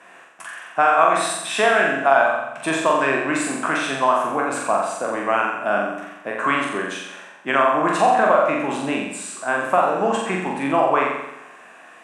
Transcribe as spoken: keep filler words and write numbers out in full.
Uh, I was sharing uh, just on the recent Christian Life and Witness class that we ran um, at Queensbridge. You know, we were talking about people's needs, and the fact that most people do not wait